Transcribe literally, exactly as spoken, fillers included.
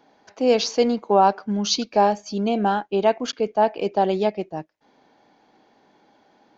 Arte eszenikoak, musika, zinema, erakusketak eta lehiaketak.